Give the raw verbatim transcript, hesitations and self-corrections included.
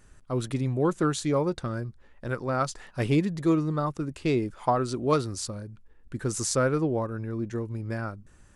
I was getting more thirsty all the time, and at last I hated to go to the mouth of the cave, hot as it was inside, because the sight of the water nearly drove me mad.